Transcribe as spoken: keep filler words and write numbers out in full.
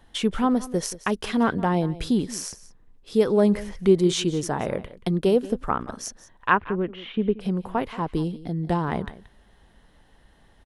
She promised this, I cannot die in peace. He at length did as she desired, and gave the promise, after which she became quite happy and died.